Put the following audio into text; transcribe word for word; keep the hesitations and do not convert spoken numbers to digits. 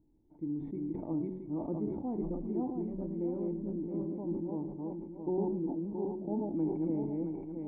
det musik, og, og det tror jeg, det er enormt nemt at lave en form for åben rum, man kan